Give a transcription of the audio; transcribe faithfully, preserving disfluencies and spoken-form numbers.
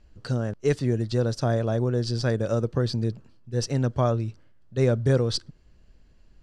Con, if you're the jealous type, like what does it say? The other person that that's in the poly, they are better